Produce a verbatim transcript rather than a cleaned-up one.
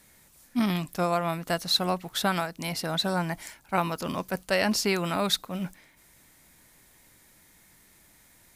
Hmm, tuo varmaan mitä tuossa lopuksi sanoit, niin se on sellainen Raamatun opettajan siunaus, kun